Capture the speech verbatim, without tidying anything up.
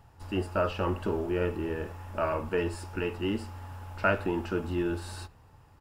to install SHOM tool where the uh, base plate is. Try to introduce